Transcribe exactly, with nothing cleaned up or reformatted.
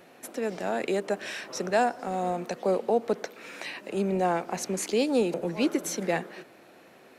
Да, и это всегда э, такой опыт именно осмысления, увидеть себя.